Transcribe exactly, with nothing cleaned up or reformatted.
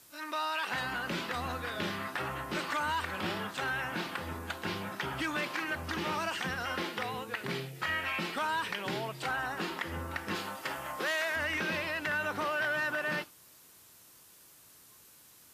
But I had a dog, they're crying all the time. You ain't nothing but a hound dog, crying all the time. Well, you ain't never caught a rabbit.